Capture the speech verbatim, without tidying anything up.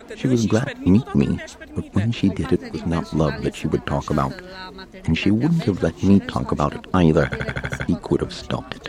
She was glad to meet me, but when she did, it was not love that she would talk about, and she wouldn't have let me talk about it either. He could have stopped it.